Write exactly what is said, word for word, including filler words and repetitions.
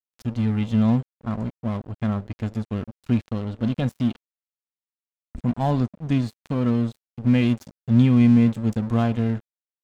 to the original. Uh, we, well, we cannot because these were three photos, but you can see from all of these photos, it made a new image with a brighter